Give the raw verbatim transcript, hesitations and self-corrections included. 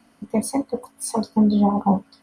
Ddant akked tselte n lǧaṛud.